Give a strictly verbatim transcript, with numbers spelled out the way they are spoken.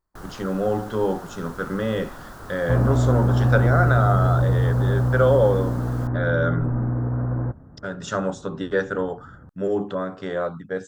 Cucino molto, cucino per me, eh, non sono vegetariana, eh, però ehm, eh, diciamo sto dietro molto anche a diversi